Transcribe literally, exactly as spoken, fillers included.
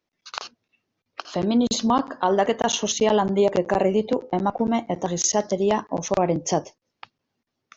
Feminismoak aldaketa sozial handiak ekarri ditu emakume eta gizateria osoarentzat.